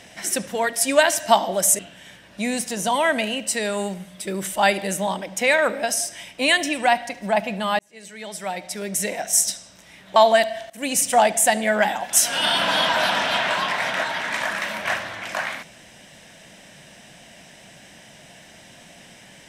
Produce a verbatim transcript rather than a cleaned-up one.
supports U S policy, used his army to, to fight Islamic terrorists, and he rec recognized Israel's right to exist. Call it three strikes and you're out.